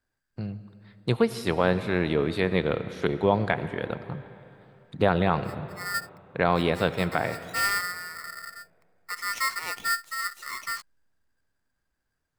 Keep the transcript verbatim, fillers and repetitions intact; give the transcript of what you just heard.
嗯，你会喜欢是有一些那个水光感觉的吗？亮亮的，然后颜色偏白。